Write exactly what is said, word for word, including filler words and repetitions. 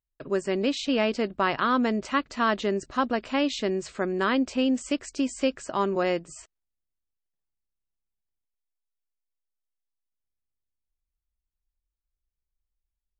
was initiated by Armen Takhtajan's publications from nineteen sixty-six onwards.